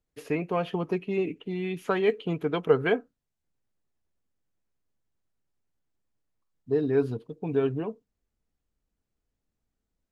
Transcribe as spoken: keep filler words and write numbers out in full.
Sei, então acho que eu vou ter que, que sair aqui, entendeu? Pra ver? Beleza, fica com Deus, viu?